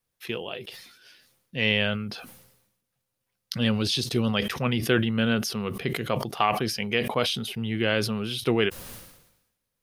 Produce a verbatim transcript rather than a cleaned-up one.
feel like. And and was just doing like twenty, thirty minutes and would pick a couple topics and get questions from you guys, and was just a way to